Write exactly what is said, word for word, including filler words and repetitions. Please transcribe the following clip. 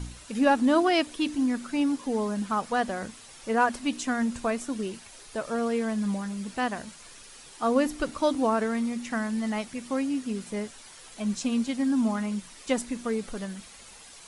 If you have no way of keeping your cream cool in hot weather, it ought to be churned twice a week, the earlier in the morning the better. Always put cold water in your churn the night before you use it, and change it in the morning just before you put in